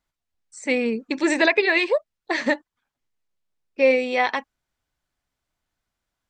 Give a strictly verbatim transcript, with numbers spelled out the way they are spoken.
Sí. ¿Y pusiste la que yo dije? Que día